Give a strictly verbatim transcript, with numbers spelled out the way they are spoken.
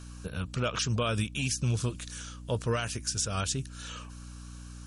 a production by the East Norfolk Operatic Society.